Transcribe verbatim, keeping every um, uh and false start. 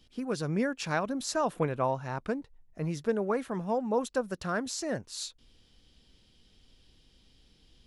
He was a mere child himself when it all happened, and he's been away from home most of the time since.